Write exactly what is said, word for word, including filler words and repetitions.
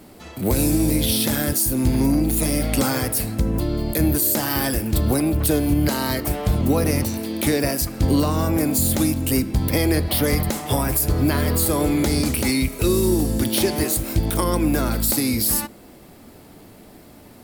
Windy shines the moon faint light in the silent winter night. What it could as long and sweetly penetrate hearts night so meekly. Ooh, but should this calm not cease?